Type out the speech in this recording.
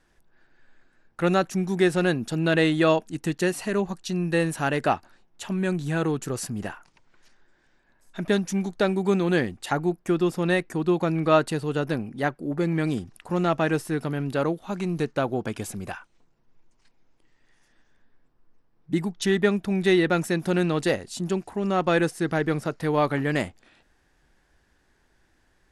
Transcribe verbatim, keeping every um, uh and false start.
그러나 중국에서는 전날에 이어 이틀째 새로 확진된 사례가 천 명 이하로 줄었습니다. 한편 중국 당국은 오늘 자국 교도소 내 교도관과 재소자 등 약 오백 명이 코로나 바이러스 감염자로 확인됐다고 밝혔습니다. 미국 질병통제예방센터는 어제 신종 코로나 바이러스 발병 사태와 관련해